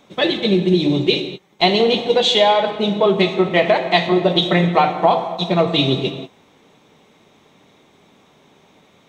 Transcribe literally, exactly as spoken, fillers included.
If you use it and you need to the share simple vector data across the different platforms, you can also use it.